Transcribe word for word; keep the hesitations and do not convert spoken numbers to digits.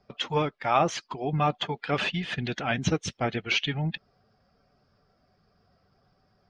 Temperaturgaschromatographie findet Einsatz bei der Bestimmung